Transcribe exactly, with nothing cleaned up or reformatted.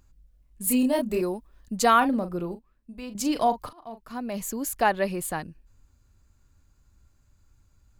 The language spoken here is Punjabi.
ਜ਼ੀਨਤ ਦਿਓ ਜਾਣ ਮਗਰੋਂ ਬੇਜੀ ਔਖਾ ਔਖਾ ਮਹਿਸੂਸ ਕਰ ਰਹੇ ਸਨ.